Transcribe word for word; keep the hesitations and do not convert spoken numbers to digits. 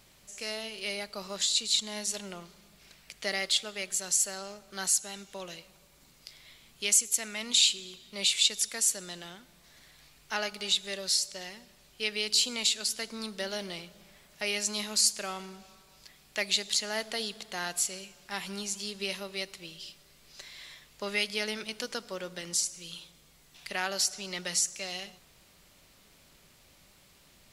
Je jako hořčičné zrno, které člověk zasel na svém poli. Je sice menší než všecka semena, ale když vyroste, je větší než ostatní byliny a je z něho strom, takže přilétají ptáci a hnízdí v jeho větvích. Pověděl jim i toto podobenství. Království nebeské